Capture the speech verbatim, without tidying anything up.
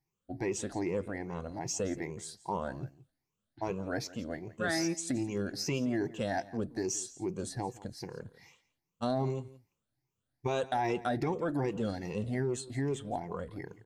basically every amount of my savings on on rescuing this right. senior senior cat with this with this health concern. Um, but I I don't regret doing it, and here's here's why right here.